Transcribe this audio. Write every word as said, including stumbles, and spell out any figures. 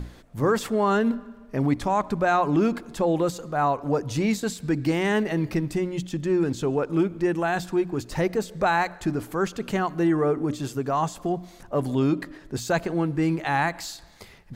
Verse one, and we talked about, Luke told us about what Jesus began and continues to do. And so what Luke did last week was take us back to the first account that he wrote, which is the Gospel of Luke, the second one being Acts.